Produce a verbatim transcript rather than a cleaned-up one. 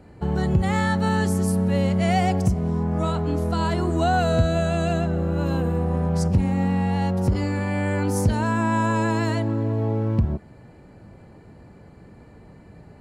But never suspect rotten fireworks kept inside.